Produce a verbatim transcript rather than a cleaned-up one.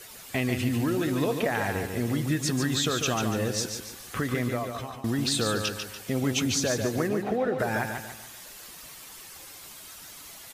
And if you really look at it, and we did some research on this, pregame dot com research, in which we said the winning quarterback